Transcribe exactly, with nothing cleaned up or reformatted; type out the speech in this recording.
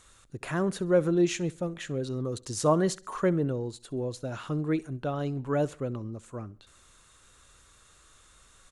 The counter-revolutionary functionaries are the most dishonest criminals towards their hungry and dying brethren on the front.